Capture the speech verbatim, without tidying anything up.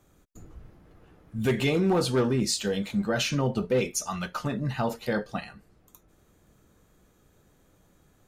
The game was released during congressional debates on the Clinton health care plan.